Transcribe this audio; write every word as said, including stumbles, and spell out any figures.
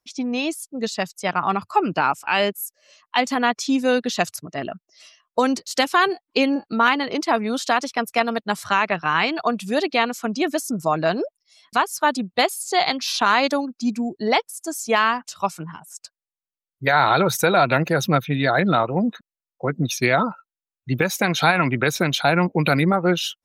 die nächsten Geschäftsjahre auch noch kommen darf als alternative Geschäftsmodelle. Und Stefan, in meinen Interviews starte ich ganz gerne mit einer Frage rein und würde gerne von dir wissen wollen, was war die beste Entscheidung, die du letztes Jahr getroffen hast? Ja, hallo Stella, danke erstmal für die Einladung. Freut mich sehr. Die beste Entscheidung, die beste Entscheidung unternehmerisch